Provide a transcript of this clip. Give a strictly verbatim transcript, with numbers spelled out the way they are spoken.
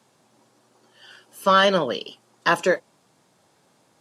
Finally, after